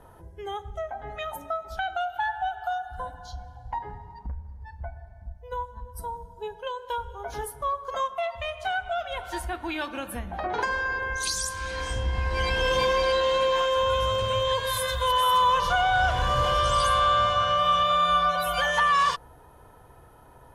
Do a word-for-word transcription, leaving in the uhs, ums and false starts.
Natychmiast potrzebowała kochać. Nocą wyglądałam przez okno i widziałam, jak przeskakuje ogrodzenie.